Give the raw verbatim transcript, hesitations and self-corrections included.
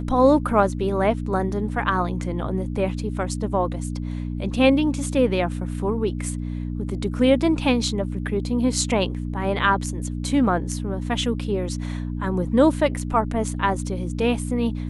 Apollo Crosbie left London for Allington on the thirty-first of August, intending to stay there for four weeks, with the declared intention of recruiting his strength by an absence of two months from official cares, and with no fixed purpose as to his destiny